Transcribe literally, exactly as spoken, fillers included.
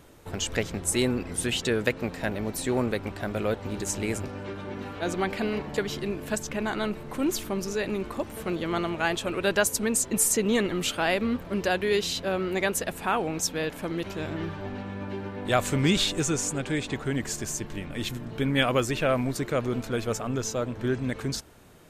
Entsprechend Sehnsüchte wecken kann, Emotionen wecken kann bei Leuten, die das lesen. Also man kann, glaube ich, in fast keiner anderen Kunstform so sehr in den Kopf von jemandem reinschauen oder das zumindest inszenieren im Schreiben und dadurch ähm, eine ganze Erfahrungswelt vermitteln. Ja, für mich ist es natürlich die Königsdisziplin. Ich bin mir aber sicher, Musiker würden vielleicht was anderes sagen, bildende Künstler.